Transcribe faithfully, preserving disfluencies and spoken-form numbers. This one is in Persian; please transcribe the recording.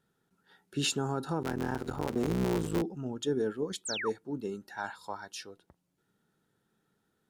پیشنهادها و نقدها به این موضوع موجب رشد و بهبود این طرح خواهد شد.